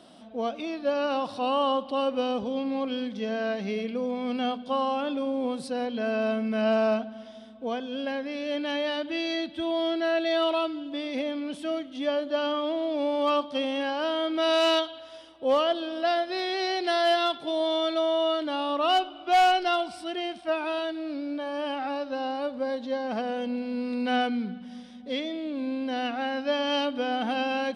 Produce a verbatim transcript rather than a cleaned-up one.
وإذا خاطبهم الجاهلون قالوا سلاما والذين يبيتون لربهم سجدا وقياما والذين يقولون ربنا اصرف عنا عذاب جهنم إن عذابها